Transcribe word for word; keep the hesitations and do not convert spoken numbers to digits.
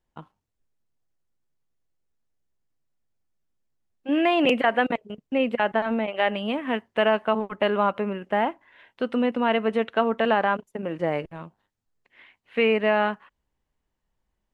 हाँ। नहीं नहीं, ज्यादा महंगा नहीं, ज्यादा महंगा नहीं है, हर तरह का होटल वहां पे मिलता है। तो तुम्हें तुम्हारे बजट का होटल आराम से मिल जाएगा। फिर